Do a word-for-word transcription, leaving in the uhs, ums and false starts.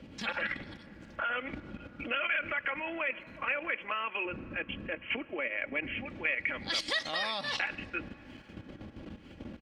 um, no, like I'm always, I always marvel at, at, at footwear when footwear comes up. Oh. That's the.